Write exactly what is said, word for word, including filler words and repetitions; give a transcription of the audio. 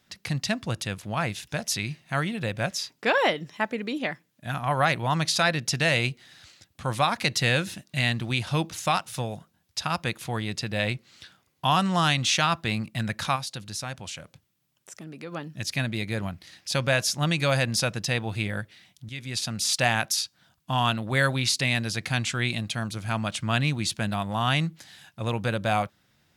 contemplative wife, Betsy. How are you today, Bets? Good. Happy to be here. All right. Well, I'm excited today. Provocative and we hope thoughtful topic for you today, online shopping and the cost of discipleship. It's going to be a good one. It's going to be a good one. So, Bets, let me go ahead and set the table here, give you some stats on where we stand as a country in terms of how much money we spend online, a little bit about